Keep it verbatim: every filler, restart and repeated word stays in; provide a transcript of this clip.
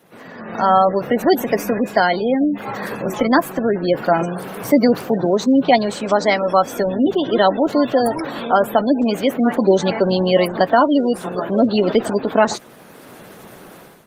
Вот, производится это все в Италии с тринадцатого века. Все делают художники, они очень уважаемы во всем мире и работают со многими известными художниками мира, изготавливают многие вот эти вот украшения.